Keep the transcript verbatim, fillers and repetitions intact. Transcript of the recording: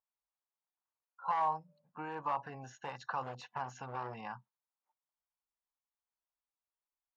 Cohn grew up in State College, Pennsylvania.